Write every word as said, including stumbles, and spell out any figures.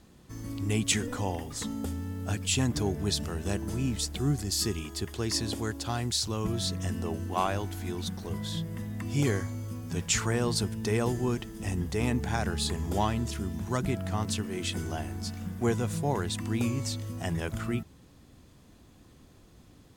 Nature calls, a gentle whisper that weaves through the city to places where time slows and the wild feels close. Here, the trails of Dalewood and Dan Patterson wind through rugged conservation lands where the forest breathes and the creek